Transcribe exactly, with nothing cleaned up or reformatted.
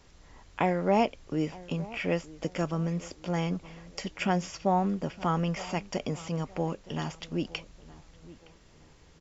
I read with interest the government's plan to transform the farming sector in Singapore last week